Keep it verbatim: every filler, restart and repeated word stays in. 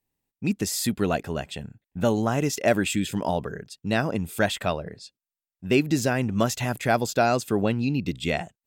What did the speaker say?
Meet the Superlight Collection, the lightest ever shoes from Allbirds, now in fresh colors. They've designed must-have travel styles for when you need to jet.